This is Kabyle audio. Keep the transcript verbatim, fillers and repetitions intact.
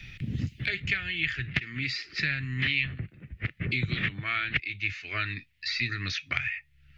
Akka i ixeddem isetta-nni igelman i d-iffɣen si lmesbeḥ.